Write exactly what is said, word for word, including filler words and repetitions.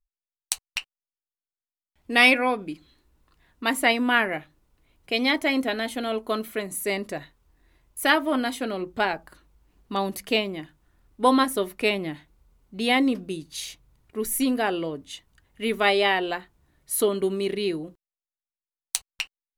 Nairobi, Masai Mara, Kenyatta International Conference Center, Tsavo National Park, Mount Kenya, Bomas of Kenya, Diani Beach, Rusinga Lodge, River Yala, Sondu Miriu.